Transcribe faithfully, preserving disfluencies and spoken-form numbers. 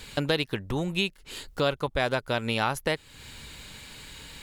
अंदर इक डूंह्‌गी करक पैदा करने आस्तै